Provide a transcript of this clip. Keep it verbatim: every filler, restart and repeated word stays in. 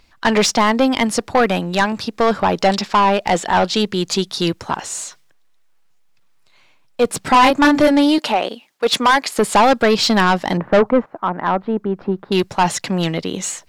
understanding and supporting young people who identify as L G B T Q plus. It's Pride Month in the U K, which marks the celebration of and focus on L G B T Q plus communities.